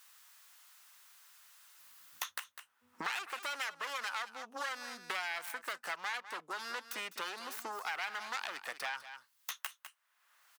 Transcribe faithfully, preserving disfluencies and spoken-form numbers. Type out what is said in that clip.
Ma'aikata na bayyana abubuwan da suka kamata gwamnati ta yi musu a ranar ma'aikata.